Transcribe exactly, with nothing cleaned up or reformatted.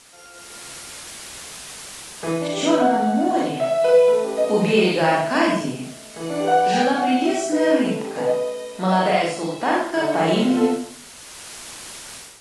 В Черном море у берега Аркадии жила прелестная рыбка, молодая султанка по имени